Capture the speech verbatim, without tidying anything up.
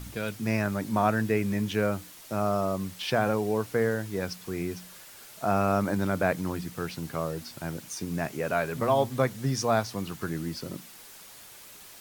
Good. Man, like modern day Ninja, um, Shadow Warfare. Yes, please. Um, and then I back Noisy Person cards. I haven't seen that yet either. But all like these last ones are pretty recent.